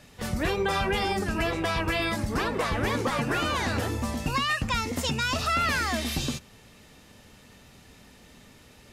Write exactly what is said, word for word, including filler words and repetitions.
Roomba room, Roomba room, Roomba, Roomba room! Welcome to my house!